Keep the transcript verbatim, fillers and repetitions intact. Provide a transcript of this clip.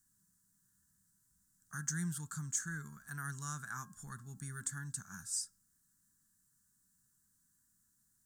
Our dreams will come true, and our love outpoured will be returned to us.